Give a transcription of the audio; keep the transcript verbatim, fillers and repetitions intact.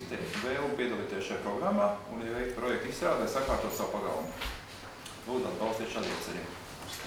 Vēlu piedalīties šajā programmā un veikt projektu izstrādē, sakārtot savu pagalmu. Lūdzu, atbalstiet šādi iecerību.